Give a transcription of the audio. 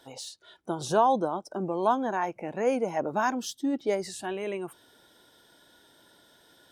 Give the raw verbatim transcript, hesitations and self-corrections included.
is, dan zal dat een belangrijke reden hebben. Waarom stuurt Jezus zijn leerlingen?